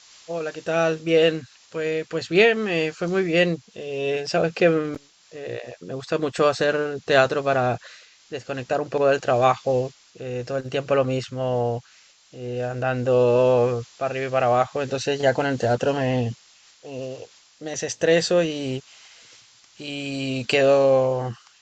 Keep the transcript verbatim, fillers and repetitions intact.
Hola, ¿qué tal? Bien, pues, pues bien, eh, fue muy bien. Eh, sabes que mm, eh, me gusta mucho hacer teatro para desconectar un poco del trabajo, eh, todo el tiempo lo mismo, eh, andando para arriba y para abajo. Entonces ya con el teatro me, eh, me desestreso y, y quedo,